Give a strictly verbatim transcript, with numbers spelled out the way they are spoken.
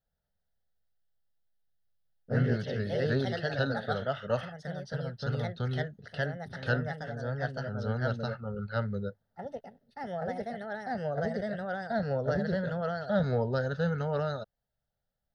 أيوه تلاقي تلاقيه بيتكلم في الأفراح، راح سلام سلام سلام أنطونيو الكلب الكلب كان زمان ارتحنا من الهم ده. فاهم والله أنا فاهم إن هو رائع، فاهم والله أنا فاهم إن هو رائع، فاهم والله أنا فاهم إن هو رائع.